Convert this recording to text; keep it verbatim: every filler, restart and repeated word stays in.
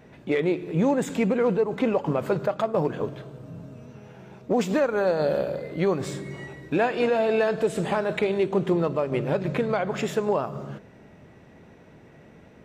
يعني يونس كيبلعو دارو كي اللقمه فالتقمه الحوت. واش دار يونس؟ لا اله الا انت سبحانك اني كنت من الظالمين. هذه الكلمه عبوكش يسموها